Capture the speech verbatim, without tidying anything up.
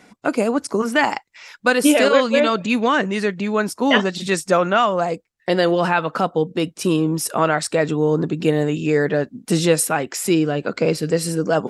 okay, what school is that? But it's yeah, still, we're, we're, you know, D one. These are D one schools yeah. that you just don't know. Like, and then we'll have a couple big teams on our schedule in the beginning of the year to to just like see like, okay, so this is the level